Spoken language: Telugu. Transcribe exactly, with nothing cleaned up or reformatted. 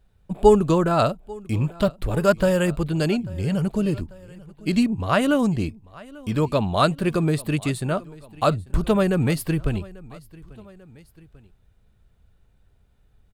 కాంపౌండ్ గోడ ఇంత త్వరగా తయారైపోతుందని నేననుకోలేదు! ఇది మాయలా ఉంది! ఇది ఒక మాంత్రిక మేస్త్రి చేసిన అద్భుతమైన మేస్త్రీ పని.